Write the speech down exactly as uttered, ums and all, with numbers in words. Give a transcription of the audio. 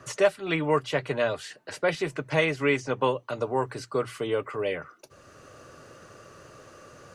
It's definitely worth checking out, especially if the pay is reasonable and the work is good for your career.